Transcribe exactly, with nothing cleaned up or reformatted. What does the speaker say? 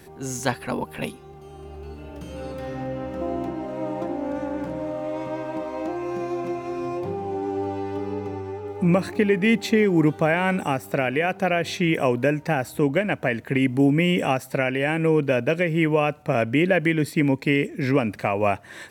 زده کړه وکړئ. مخکې له دې چې اروپایان استرالیا ته راشي او دلته استوګنه پیل کړي، بومي استرالیانو د دغه هیواد په بیلابیلو سیمو کې ژوند کاوه.